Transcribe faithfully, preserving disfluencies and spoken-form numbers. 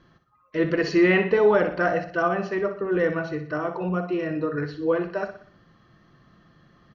El presidente Huerta estaba en serios problemas y estaba combatiendo revueltas